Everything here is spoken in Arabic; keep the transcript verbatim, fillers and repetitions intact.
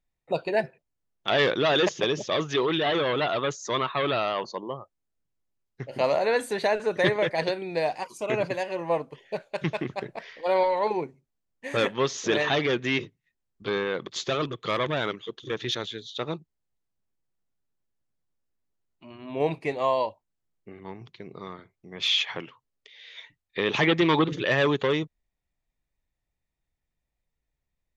لك كده. ايوه، لا لسه لسه قصدي يقول لي ايوه ولا لا بس، وانا احاول اوصل لها. خلاص انا بس مش عايز اتعبك عشان اخسر انا في الاخر برضه. وانا موعود. طيب بص، ماشي. الحاجه دي ب... بتشتغل بالكهرباء، يعني بنحط فيها فيش عشان تشتغل. ممكن اه. ممكن اه، مش حلو. الحاجه دي موجوده في القهاوي طيب؟